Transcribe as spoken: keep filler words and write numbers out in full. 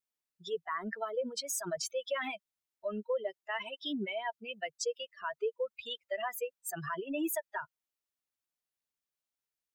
ये बैंक वाले मुझे समझते क्या हैं? उनको लगता है कि मैं अपने बच्चे के खाते को ठीक तरह से संभाल ही नहीं सकता।